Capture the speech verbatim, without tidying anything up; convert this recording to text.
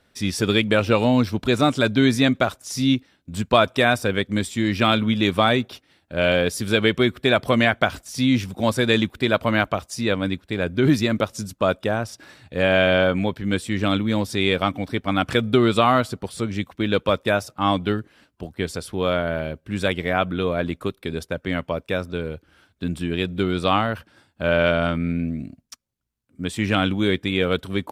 C'est Cédric Bergeron. Je vous présente la deuxième partie du podcast avec M. Jean-Louis Lévesque. Euh, si vous n'avez pas écouté la première partie, je vous conseille d'aller écouter la première partie avant d'écouter la deuxième partie du podcast. Euh, moi puis M. Jean-Louis, on s'est rencontrés pendant près de deux heures. C'est pour ça que j'ai coupé le podcast en deux pour que ça soit plus agréable là, à l'écoute que de se taper un podcast de, d'une durée de deux heures. Euh, M. Jean-Louis a été retrouvé